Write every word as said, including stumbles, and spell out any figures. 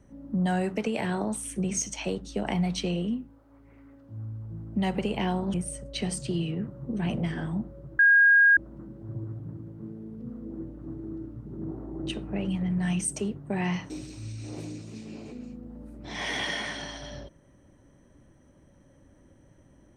Nobody else needs to take your energy. Nobody else, is just you right now. Drawing in a nice deep breath.